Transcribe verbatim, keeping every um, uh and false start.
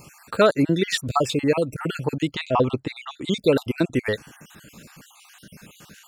ಪ್ರಮುಖ ಇಂಗ್ಲಿಷ್ ಭಾಷೆಯ ದೃಢ ಹೊದಿಕೆ ಆವೃತ್ತಿಗಳು ಈ ಕೆಳಗಿನಂತಿವೆ.